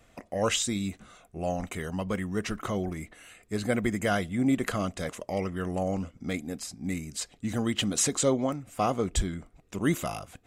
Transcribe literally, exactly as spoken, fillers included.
R C Lawn Care. My buddy Richard Coley is going to be the guy you need to contact for all of your lawn maintenance needs. You can reach him at six oh one, five oh two, three five